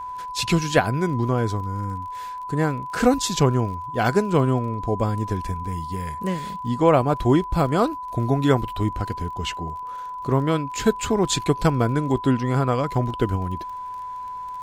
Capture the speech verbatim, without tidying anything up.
지켜주지 않는 문화에서는 그냥 크런치 전용, 야근 전용 법안이 될 텐데 이게 네. 이걸 아마 도입하면 공공기관부터 도입하게 될 것이고 그러면 최초로 직격탄 맞는 곳들 중에 하나가 경북대 병원이 돼.